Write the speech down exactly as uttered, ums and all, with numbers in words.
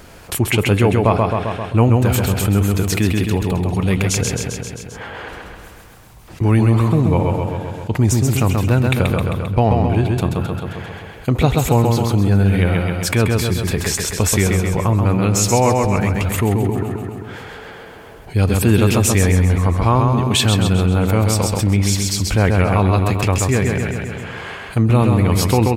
Att fortsätta jobba långt efter att förnuftet skrikit åt dem att gå och lägga sig. Vår innovation var, åtminstone fram till den kvällen, banbrytande. En plattform som kunde generera skräddarsydd text baserad på användarens svar på några enkla frågor. Vi hade firat lanseringen med champagne och kände den nervösa optimism som präglar alla tech-lanseringar. En blandning av stolthet